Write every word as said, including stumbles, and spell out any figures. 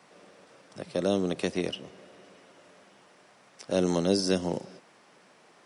ده كلام ابن كثير. المنزه